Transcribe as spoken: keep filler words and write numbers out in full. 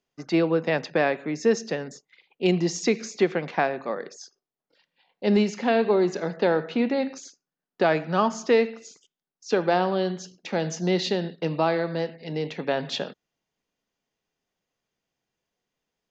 to deal with antibiotic resistance into six different categories. And these categories are therapeutics, diagnostics, surveillance, transmission, environment, and intervention.